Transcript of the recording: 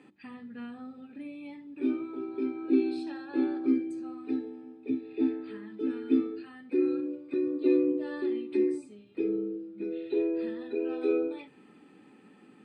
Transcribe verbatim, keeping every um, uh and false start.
หากเราเรียนรู้วิชาอดทนหากเราผ่านพ้นย่อมได้ทุกสิ่งหากเราไม่